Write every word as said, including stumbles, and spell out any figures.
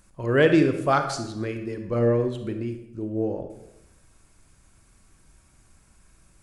Already the foxes made their burrows beneath the wall.